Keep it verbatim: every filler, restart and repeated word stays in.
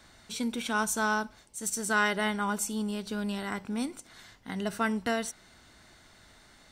To Shahsar, Sister Zaira and all senior junior admins and Lafunters.